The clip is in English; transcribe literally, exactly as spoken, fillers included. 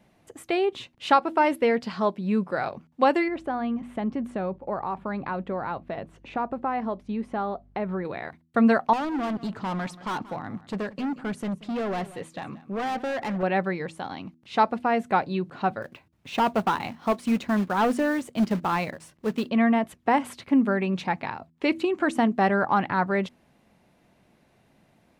stage, Shopify's there to help you grow. Whether you're selling scented soap or offering outdoor outfits, Shopify helps you sell everywhere. From their all-in-one e-commerce platform to their in-person P O S system, wherever and whatever you're selling, Shopify's got you covered. Shopify helps you turn browsers into buyers with the internet's best converting checkout. fifteen percent better on average.